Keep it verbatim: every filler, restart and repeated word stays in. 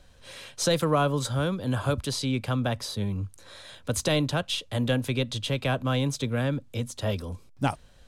Safe arrivals home and hope to see you come back soon. But stay in touch and don't forget to check out my Instagram, It's Tagle. Nou,